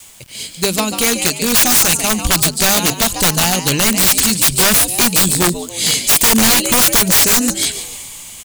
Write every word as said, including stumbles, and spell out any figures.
devant quelques deux cent cinquante producteurs et partenaires de l'industrie du bœuf et du veau. Stanley Christensen